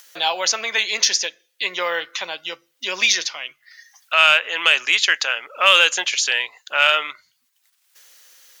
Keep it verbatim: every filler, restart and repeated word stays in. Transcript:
now, or something that you're interested in your kind of your your leisure time? Uh, in my leisure time, oh, that's interesting. Um,